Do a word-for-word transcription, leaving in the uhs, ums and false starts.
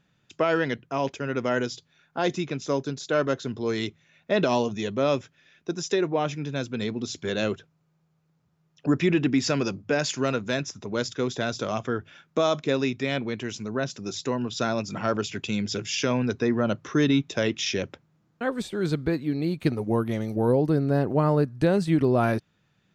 aspiring alternative artist, I T consultant, Starbucks employee, and all of the above that the state of Washington has been able to spit out. Reputed to be some of the best-run events that the West Coast has to offer, Bob Kelly, Dan Winters, and the rest of the Storm of Silence and Harvester teams have shown that they run a pretty tight ship. Harvester is a bit unique in the wargaming world in that while it does utilize